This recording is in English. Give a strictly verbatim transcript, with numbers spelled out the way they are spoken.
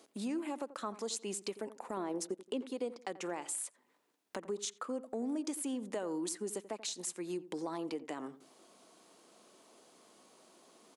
You have accomplished these different crimes with impudent address, but which could only deceive those whose affections for you blinded them.